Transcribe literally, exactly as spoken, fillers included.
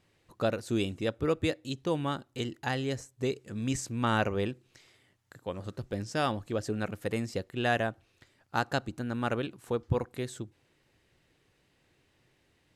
buscar su identidad propia y toma el alias de Miss Marvel, que cuando nosotros pensábamos que iba a ser una referencia clara a Capitana Marvel, fue porque su